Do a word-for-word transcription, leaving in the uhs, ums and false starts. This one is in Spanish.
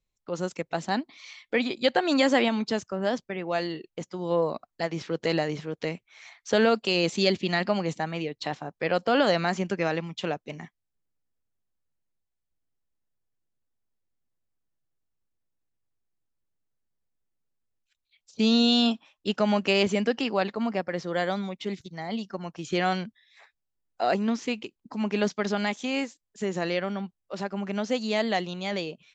cosas que pasan. Pero yo, yo también ya sabía muchas cosas, pero igual estuvo, la disfruté, la disfruté. Solo que sí, el final como que está medio chafa, pero todo lo demás siento que vale mucho la pena. Sí, y como que siento que igual como que apresuraron mucho el final y como que hicieron, ay, no sé, que- como que los personajes se salieron, un- o sea, como que no seguían la línea de